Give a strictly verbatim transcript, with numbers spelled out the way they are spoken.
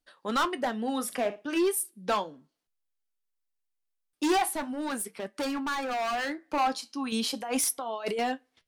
O nome da música é Please Don't. E essa música tem o maior plot twist da história